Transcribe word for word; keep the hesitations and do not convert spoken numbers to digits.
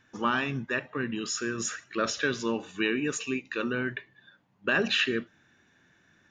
Vine that produces clusters of variously colored, bell-shaped